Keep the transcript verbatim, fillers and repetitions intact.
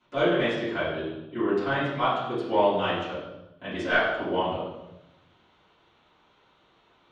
Though domesticated, it retains much of its wild nature and is apt to wander.